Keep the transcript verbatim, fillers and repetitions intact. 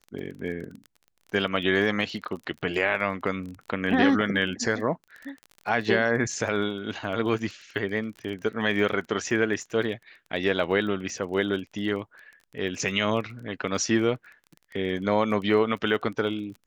de, de, de la mayoría de México que pelearon con, con el diablo en el cerro, allá sí. es al, algo diferente, medio retorcida la historia. Allá el abuelo, el bisabuelo, el tío, el señor, el conocido, eh, no, no vio, no peleó contra el,